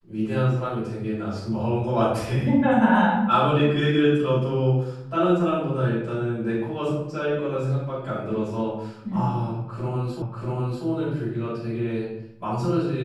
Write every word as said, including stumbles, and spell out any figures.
위대한 사람이 되기에는 아직 멀은 것 같아. 아무리 그 얘기를 들어도 다른 사람보다 일단은 내 코가 석자일 거란 생각밖에 안 들어서 아, 그런 소원을 빌기가 되게 망설여지